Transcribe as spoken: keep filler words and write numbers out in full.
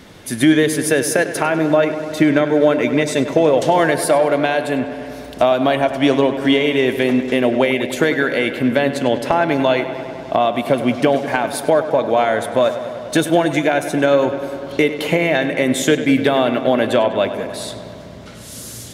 To do this, it says set timing light to number one ignition coil harness. So I would imagine uh, it might have to be a little creative in, in a way to trigger a conventional timing light uh, because we don't have spark plug wires. But just wanted you guys to know it can and should be done on a job like this.